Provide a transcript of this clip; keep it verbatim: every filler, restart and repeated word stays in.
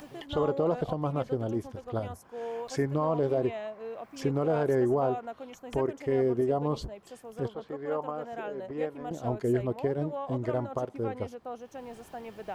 sobre todo los que son más nacionalistas, claro. Si no les daría, si no les daría igual, porque, digamos, esos idiomas vienen, aunque ellos no quieren, en gran parte del caso.